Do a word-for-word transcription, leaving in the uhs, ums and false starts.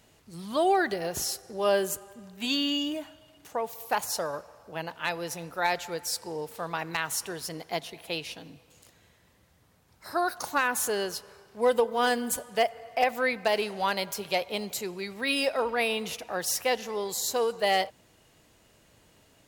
Lourdes was the professor when I was in graduate school for my master's in education. Her classes were the ones that everybody wanted to get into. We rearranged our schedules so that